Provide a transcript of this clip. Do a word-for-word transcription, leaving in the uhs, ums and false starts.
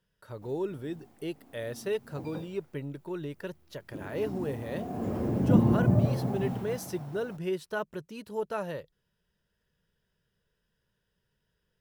खगोलविद एक ऐसे खगोलीय पिंड को लेकर चकराए हुए हैं जो हर बीस मिनट में सिग्नल भेजता प्रतीत होता है।